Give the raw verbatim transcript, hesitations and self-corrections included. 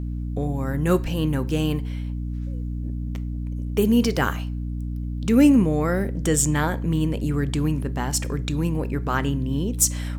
or no pain, no gain, they need to die. Doing more does not mean that you are doing the best or doing what your body needs